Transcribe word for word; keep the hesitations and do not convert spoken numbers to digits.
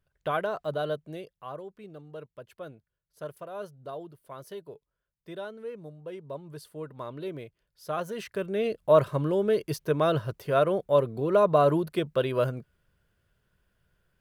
टाडा अदालत ने आरोपी नंबर पचपन सरफ़राज़ दाऊद फांसे को तिरानवे मुंबई बम विस्फोट मामले में साजिश करने और हमलों में इस्तेमाल हथियारों और गोला बारूद के परिवहन